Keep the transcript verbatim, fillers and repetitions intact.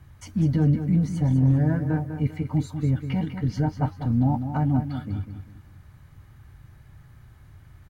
y donne une salle neuve et fait construire quelques appartements à l'entrée.